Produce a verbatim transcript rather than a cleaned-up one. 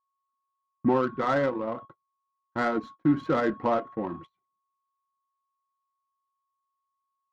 More Dialogue has two side platforms.